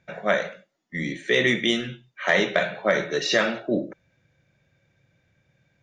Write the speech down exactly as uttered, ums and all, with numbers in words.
板块与菲律宾海板块的相互